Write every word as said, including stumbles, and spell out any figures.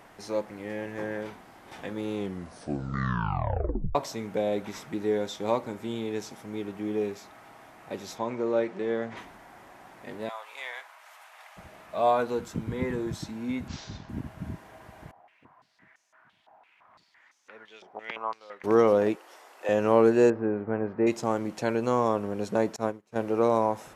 up in your hand. I mean, for me, boxing bag used to be there, so how convenient is it for me to do this? I just hung the light there, and down here are the tomato seeds. They were just burning on the grill, like, and all it is is when it's daytime you turn it on, when it's nighttime you turn it off.